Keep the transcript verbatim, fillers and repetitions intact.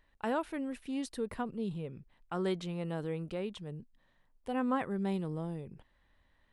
I often refused to accompany him, alleging another engagement, that I might remain alone.